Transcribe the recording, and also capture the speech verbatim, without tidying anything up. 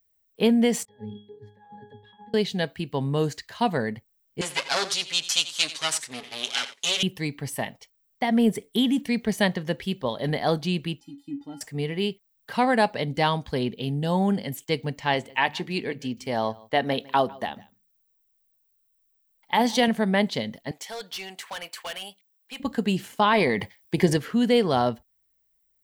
In this study, it was found that the population of people most covered is the L G B T Q plus community at eighty-three percent. That means eighty-three percent of the people in the L G B T Q plus community covered up and downplayed a known and stigmatized attribute or detail that may out them. As Jennifer mentioned, until June twenty twenty, people could be fired because of who they love